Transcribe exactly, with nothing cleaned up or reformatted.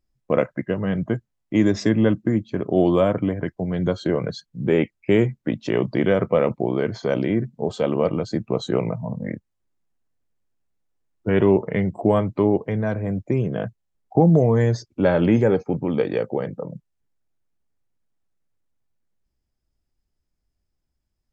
prácticamente, y decirle al pitcher o darle recomendaciones de qué picheo tirar para poder salir o salvar la situación, mejor dicho. Pero en cuanto en Argentina, ¿cómo es la liga de fútbol de allá? Cuéntame.